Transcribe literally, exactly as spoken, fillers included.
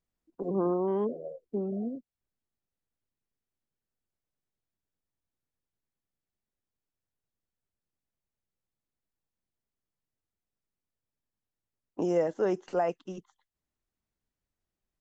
Uhum, sim. Yeah, so it's like it's